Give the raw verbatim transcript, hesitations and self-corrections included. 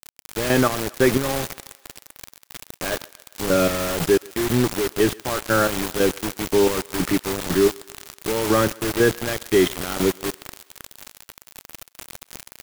Then on a signal, that uh, the student with his partner, usually have two people or three people in a group, will run to this next station, obviously